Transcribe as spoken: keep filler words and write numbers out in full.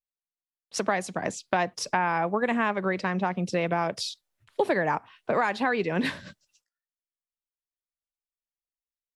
Surprise, surprise. But uh, we're going to have a great time talking today about, we'll figure it out. But Raj, how are you doing?